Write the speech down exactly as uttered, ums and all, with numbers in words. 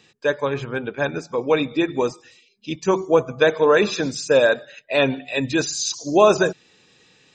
Declaration of Independence, but what he did was he took what the Declaration said and, and just squaz it